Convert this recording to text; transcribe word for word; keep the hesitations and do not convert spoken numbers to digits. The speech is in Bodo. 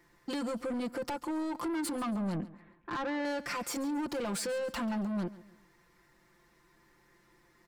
लोगोफोरनि खोथाखौ खोनासंनांगौमोन आरो खाथिनि हटेलावसो थांनांगौमोन।